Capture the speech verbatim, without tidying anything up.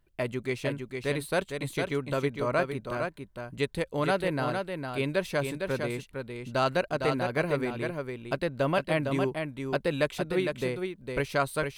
education ਤੇ research institute ਦਾ ਵੀ ਦੌਰਾ ਕੀਤਾ, ਜਿੱਥੇ ਉਨ੍ਹਾਂ ਦੇ ਨਾਲ ਕੇਂਦਰ ਸ਼ਾਸਿਤ ਪ੍ਰਦੇਸ਼ ਦਾਦਰ ਅਤੇ ਨਾਗਰ ਹਵੇਲੀ ਅਤੇ ਦਮਨ ਐਂਡ ਦਿਊ ਅਤੇ ਲਕਸ਼ਦ੍ਵੀਪ ਦੇ ਪ੍ਰਸ਼ਾਸਕ